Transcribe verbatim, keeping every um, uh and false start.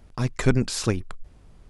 I couldn't sleep.